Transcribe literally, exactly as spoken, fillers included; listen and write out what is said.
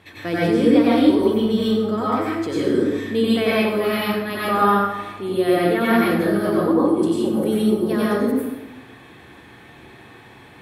Và dưới đáy của viên viên có khắc chữ Nitera hai con, thì do hàm lượng là bốn triệu chỉ một viên giao tính